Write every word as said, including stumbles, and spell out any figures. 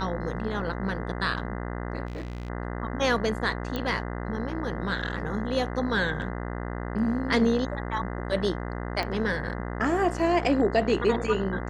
เราเหมือนที่เรารักมันก็ตามเพราะแมวเป็นสัตว์ที่แบบมันไม่เหมือนหมาเนาะเรียกก็มา อือันนี้เรียกแล้วหูกระดิกแต่ไม่มา อ่าใช่ไอหูกระดิกนี่จริง